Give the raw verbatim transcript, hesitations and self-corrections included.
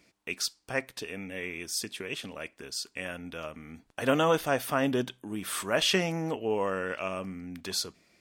expect in a situation like this. And um, I don't know if I find it refreshing or um, disappointing.